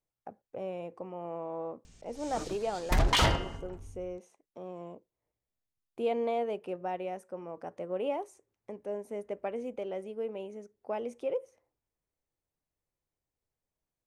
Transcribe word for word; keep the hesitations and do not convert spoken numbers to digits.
eh, como es una trivia online, entonces eh, tiene de que varias como categorías. Entonces, ¿te parece si te las digo y me dices cuáles quieres?